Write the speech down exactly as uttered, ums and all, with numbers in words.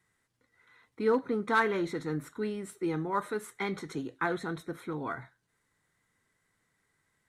The opening dilated and squeezed the amorphous entity out onto the floor.